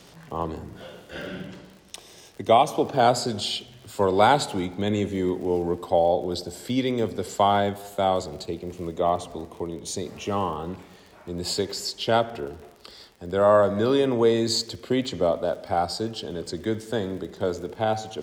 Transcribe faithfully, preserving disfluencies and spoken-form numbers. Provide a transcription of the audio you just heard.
Amen. The gospel passage for last week, many of you will recall, was the feeding of the five thousand, taken from the gospel according to Saint John in the sixth chapter. And there are a million ways to preach about that passage, and it's a good thing because the passage